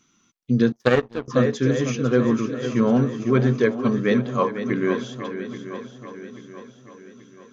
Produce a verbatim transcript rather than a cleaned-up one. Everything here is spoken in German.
In der Zeit der Französischen Revolution wurde der Konvent aufgelöst.